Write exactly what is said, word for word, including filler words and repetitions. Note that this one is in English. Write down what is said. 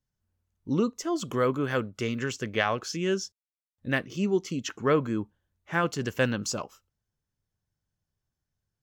Luke tells Grogu how dangerous the galaxy is, and that he will teach Grogu how to defend himself.